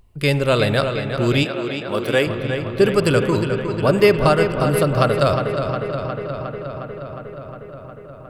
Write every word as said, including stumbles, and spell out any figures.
కేంద్రాలైన puri, Madurai, తిరుపతిలకు Vande Bharat అనుసంధానత